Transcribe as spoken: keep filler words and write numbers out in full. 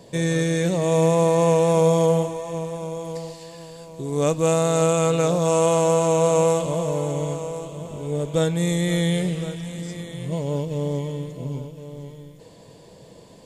وبالها وبنيها